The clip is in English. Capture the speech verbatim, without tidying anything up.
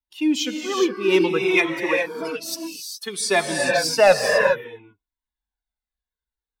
Q should really be able to get to at least two seventy-seven.